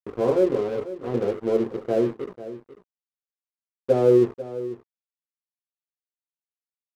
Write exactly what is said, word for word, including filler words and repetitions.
time, or I don't know, modification. So, so